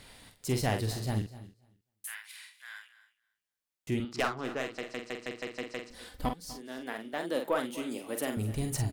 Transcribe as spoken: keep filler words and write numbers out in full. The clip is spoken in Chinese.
接下来就是像军将会在在在在在在在在，同时呢，男单的冠军也会在明天产。